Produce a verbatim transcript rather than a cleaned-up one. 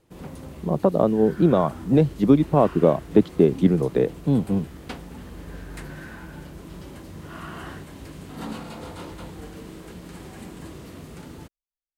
まあ、ただあの今ねジブリパークができているので、うんうん、